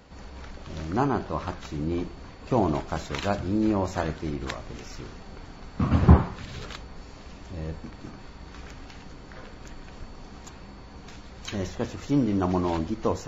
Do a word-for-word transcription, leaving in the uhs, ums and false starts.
ななとはちに今日の箇所が引用されているわけです。えー、しかし不信心なものを義と